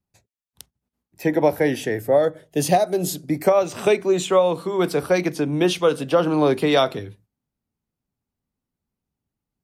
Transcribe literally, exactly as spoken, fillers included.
Tikabachei Shefar. This happens because Chayk L'Yisrael Hu, it's a Chayk, it's a Mishpat, it's a judgment like Yaakov.